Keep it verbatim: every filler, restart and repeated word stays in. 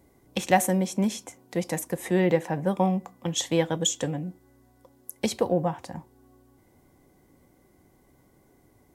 Ich lasse mich nicht durch das Gefühl der Verwirrung und Schwere bestimmen. Ich beobachte.